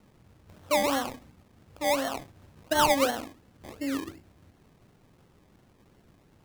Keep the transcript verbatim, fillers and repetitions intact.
four, four, seven, two,